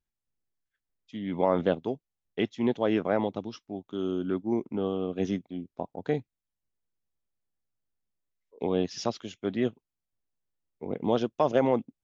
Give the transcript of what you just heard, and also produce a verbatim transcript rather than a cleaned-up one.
Tu bois un verre d'eau et tu nettoies vraiment ta bouche pour que le goût ne réside pas. OK? Oui, c'est ça ce que je peux dire. Ouais. Moi, j'ai pas vraiment.